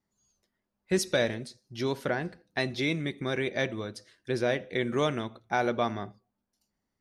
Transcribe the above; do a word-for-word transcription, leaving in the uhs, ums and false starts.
His parents, Joe Frank and Jane McMurray Edwards, reside in Roanoke, Alabama.